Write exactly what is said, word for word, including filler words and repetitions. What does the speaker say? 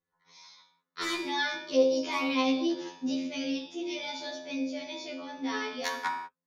Hanno anche i carrelli differenti nella sospensione secondaria.